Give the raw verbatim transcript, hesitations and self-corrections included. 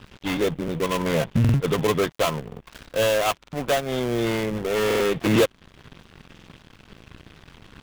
και για την οικονομία, mm. για το πρώτο εξάμηνο. Ε, αυτό που κάνει ε, τη